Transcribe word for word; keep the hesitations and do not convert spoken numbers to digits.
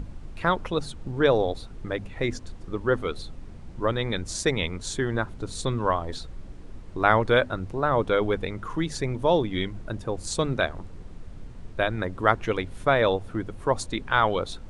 Countless rills make haste to the rivers, running and singing soon after sunrise, louder and louder with increasing volume until sundown. Then they gradually fail through the frosty hours